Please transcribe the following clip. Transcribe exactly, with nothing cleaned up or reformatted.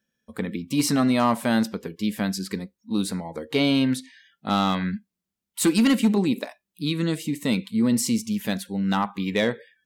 going to be decent on the offense, but their defense is going to lose them all their games. Um, so even if you believe that, even if you think U N C's defense will not be there,